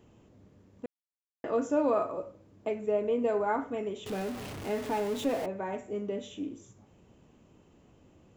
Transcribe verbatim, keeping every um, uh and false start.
also will examine the wealth management and financial advice industries